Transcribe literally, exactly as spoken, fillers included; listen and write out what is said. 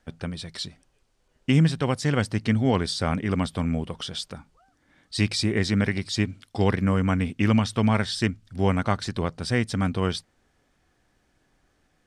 näyttämiseksi. Ihmiset ovat selvästikin huolissaan ilmastonmuutoksesta. Siksi esimerkiksi koordinoimani ilmastomarssi vuonna kaksituhattaseitsemäntoista